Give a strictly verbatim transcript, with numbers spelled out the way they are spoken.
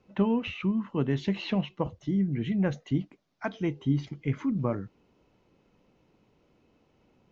Bientôt s'ouvrent des sections sportives de gymnastique, athlétisme et football.